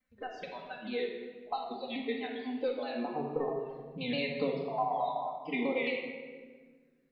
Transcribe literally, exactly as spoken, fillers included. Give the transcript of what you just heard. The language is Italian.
A seconda di quanto sono impegnato in un giorno o nell'altro, mi metto, sto tre ore